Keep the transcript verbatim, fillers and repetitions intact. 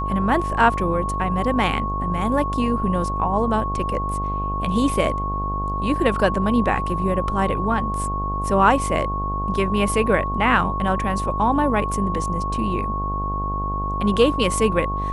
And a month afterwards, I met a man, a man like you who knows all about tickets. And he said, you could have got the money back if you had applied at once. So I said, give me a cigarette now and I'll transfer all my rights in the business to you. And he gave me a cigarette,